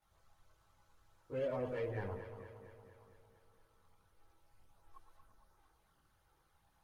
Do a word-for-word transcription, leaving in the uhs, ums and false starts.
Where are they now?